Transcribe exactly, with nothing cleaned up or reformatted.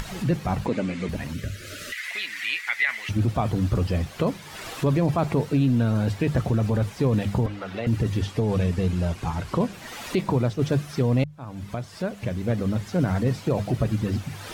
del parco d'Amello Brenta. Quindi abbiamo sviluppato un progetto, lo abbiamo fatto in stretta collaborazione con l'ente gestore del parco e con l'associazione ANPAS, che a livello nazionale si occupa di, des-